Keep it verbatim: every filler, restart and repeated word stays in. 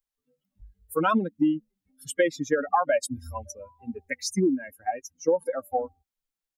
Voornamelijk die gespecialiseerde arbeidsmigranten in de textielnijverheid zorgden ervoor